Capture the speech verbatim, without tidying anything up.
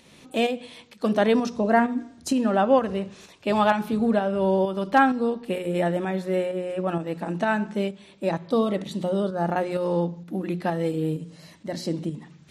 é que contaremos co gran Chino Laborde, que é unha gran figura do, do tango, que ademais de, bueno, de cantante, é actor e presentador da radio pública de, de Argentina.